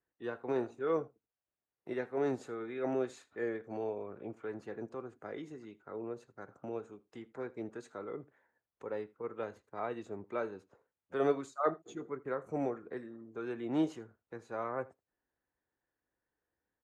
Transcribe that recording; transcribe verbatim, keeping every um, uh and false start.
Y ya comenzó, y ya comenzó, digamos, eh, como influenciar en todos los países y cada uno sacar como su tipo de quinto escalón por ahí por las calles o en plazas. Pero me gustaba mucho porque era como el los del inicio, que estaba